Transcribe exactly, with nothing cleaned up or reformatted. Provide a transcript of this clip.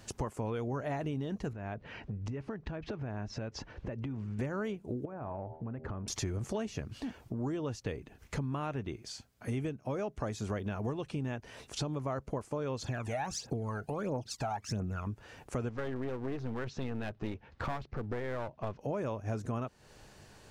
portfolio, we're adding into that different types of assets that do very well when it comes to inflation. Real estate, commodities, even oil prices right now. We're looking at some of our portfolios have gas or oil stocks in them for the very real reason we're seeing that the cost per barrel of oil has gone up.